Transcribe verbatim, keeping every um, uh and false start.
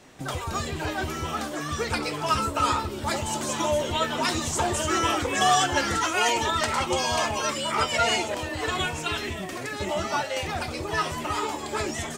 Fucking faster! Why are you so slow? Why are you so slow? Come on! Come on! Come on! Come on, son! Come on, Bale! Fucking faster!